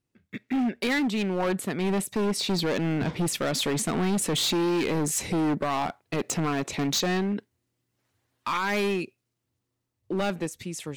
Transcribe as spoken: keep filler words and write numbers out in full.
Erin Jean Ward sent me this piece. She's written a piece for us recently, so she is who brought it to my attention. I love this piece for